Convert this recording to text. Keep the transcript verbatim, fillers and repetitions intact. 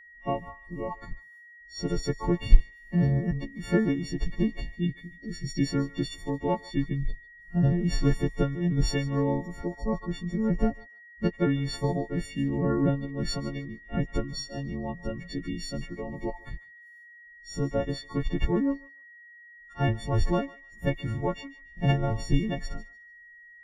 of rock. So that's a quick uh, and very easy technique. You can, since these are just four blocks, you can uh, easily fit them in the same row of a full clock or something like that. But very useful if you are randomly summoning items and you want them to be centered on a block. So that is a quick tutorial. I am SliceBlack, thank you for watching, and I'll see you next time.